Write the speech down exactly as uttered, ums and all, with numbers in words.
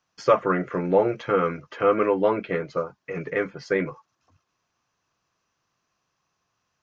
suffering from long-term terminal lung cancer and emphysema.